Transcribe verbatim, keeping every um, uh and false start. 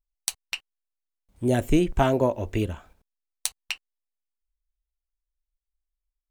Nyathi pango opira